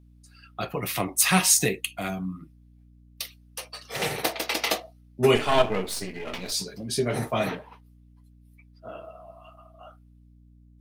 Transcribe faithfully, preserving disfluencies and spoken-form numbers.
I put a fantastic um, Roy Hargrove C D on yesterday. Let me see if I can find it.